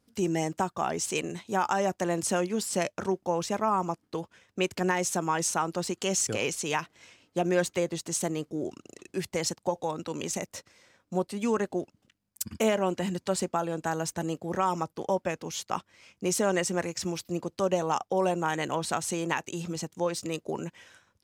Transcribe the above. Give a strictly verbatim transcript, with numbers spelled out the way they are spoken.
ytimeen takaisin. Ja ajattelen, että se on just se rukous ja raamattu, mitkä näissä maissa on tosi keskeisiä. Joo. Ja myös tietysti se niin kuin yhteiset kokoontumiset. Mutta juuri kun Eero on tehnyt tosi paljon tällaista niin kuin raamattuopetusta, niin se on esimerkiksi musta niin kuin todella olennainen osa siinä, että ihmiset vois niin kuin